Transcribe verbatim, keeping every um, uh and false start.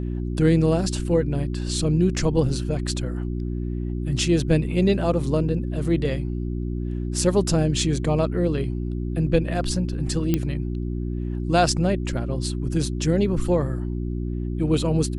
During the last fortnight, some new trouble has vexed her, and she has been in and out of London every day. Several times she has gone out early and been absent until evening. Last night, Traddles, with this journey before her, it was almost